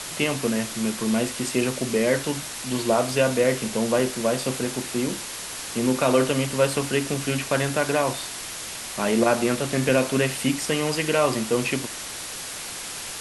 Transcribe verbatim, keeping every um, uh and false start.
tempo, né? Por mais que seja coberto, dos lados é aberto, então vai, tu vai sofrer com frio, e no calor também tu vai sofrer com frio de quarenta graus. Aí lá dentro a temperatura é fixa em onze graus, então tipo,